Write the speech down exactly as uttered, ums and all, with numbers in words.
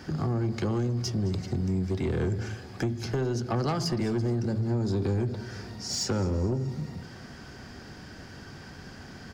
are going to make a new video because our last video was made eleven hours ago, so